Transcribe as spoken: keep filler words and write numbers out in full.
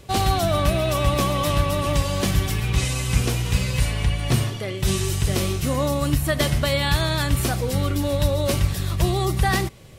Dali dayon sa dagbayan sa urmo.